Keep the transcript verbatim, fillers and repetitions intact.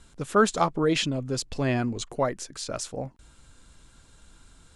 The first operation of this plan was quite successful.